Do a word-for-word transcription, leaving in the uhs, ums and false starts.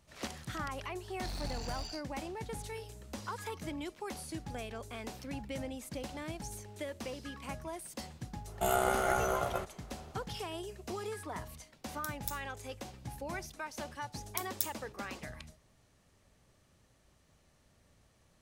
Hi, I'm here for the Welker wedding registry. I'll take the Newport soup ladle and three Bimini steak knives. The baby peck list. Okay, what is left? Fine, fine, I'll take four espresso cups and a pepper grinder.